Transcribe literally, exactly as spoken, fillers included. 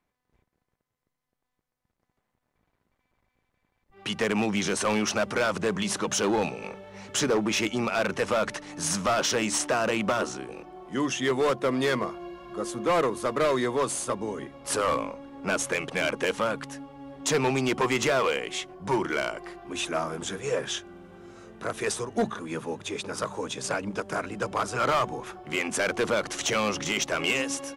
Peter mówi, że są już naprawdę blisko przełomu. Przydałby się im artefakt z waszej starej bazy. Już jego tam nie ma. Gasudarow zabrał jego z sobą. Co? Następny artefakt? Czemu mi nie powiedziałeś, burlak? Myślałem, że wiesz. Profesor ukrył jego gdzieś na zachodzie, zanim dotarli do bazy Arabów. Więc artefakt wciąż gdzieś tam jest?